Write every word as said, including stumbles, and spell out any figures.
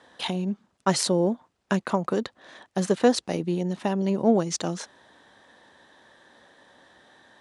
came, I saw, I conquered, as the first baby in the family always does.